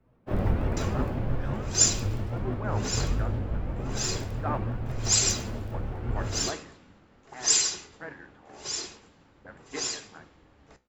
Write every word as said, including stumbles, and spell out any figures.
Overwhelmed with dozens of goblins, one more part of the lakes, and predators, have hidden